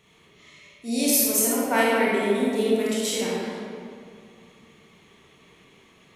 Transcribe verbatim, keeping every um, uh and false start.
E isso você não vai perder, ninguém vai te tirar.